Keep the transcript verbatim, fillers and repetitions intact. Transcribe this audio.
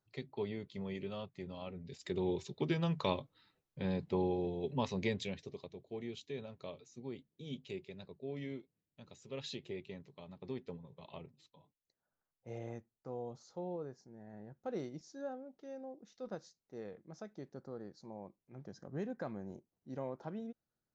結構勇気もいるなっていうのはあるんですけど、そこでなんか、えっと、まあその現地の人とかと交流して、なんかすごいいい経験、なんかこういう、なんか素晴らしい経験とか、なんかどういったものがあるんですか？えーっと、そうですね。やっぱりイスラム系の人たちって、まあ、さっき言った通り、その、なんていうんですか、ウェルカムに、いろ旅